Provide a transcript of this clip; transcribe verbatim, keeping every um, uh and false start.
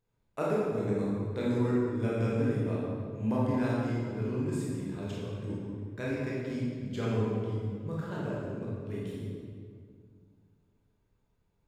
ꯑꯗꯨꯝ ꯑꯣꯏꯅꯃꯛ, ꯇꯅꯨꯔ ꯂꯝꯗꯝꯗ ꯂꯩꯕ ꯃꯞꯄꯤꯂꯥꯒꯤ ꯂꯂꯣꯟꯕꯁꯤꯡꯒꯤ ꯊꯥꯖꯕ ꯑꯗꯨ ꯀꯂꯤꯀꯠꯀꯤ ꯖꯥꯃꯣꯔꯤꯟꯒꯤ ꯃꯈꯥꯗ ꯑꯗꯨꯃꯛ ꯂꯩꯈꯤ꯫